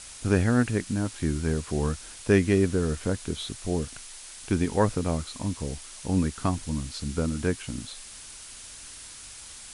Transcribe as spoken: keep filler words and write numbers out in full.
To the heretic nephew, therefore, they gave their effective support. To the orthodox uncle, only compliments and benedictions.